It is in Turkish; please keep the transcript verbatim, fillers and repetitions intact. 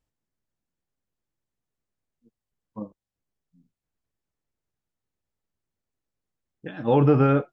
Yani orada da